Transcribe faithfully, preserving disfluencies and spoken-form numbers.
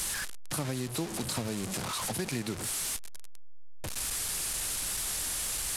Travailler tôt ou travailler tard? En fait, les deux.